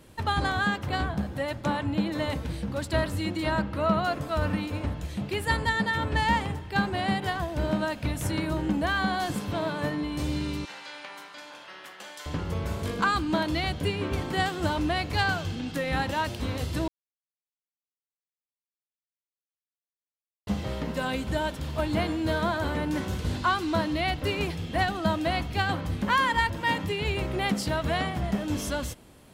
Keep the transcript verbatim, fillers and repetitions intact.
Balaka te parnile, costersi di accorcorri, chi s'andana a me camera, va che si una spalli. Ammanetti della mega, te arachietu. Daidat olenan, ammanetti della mega, arakmetik ne chaven sas.